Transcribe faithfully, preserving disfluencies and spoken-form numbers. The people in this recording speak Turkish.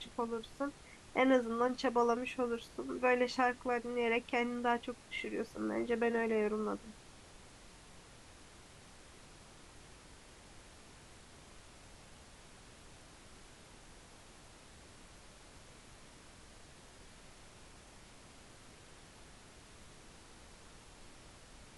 olursun. En azından çabalamış olursun. Böyle şarkılar dinleyerek kendini daha çok düşürüyorsun bence. Ben öyle yorumladım.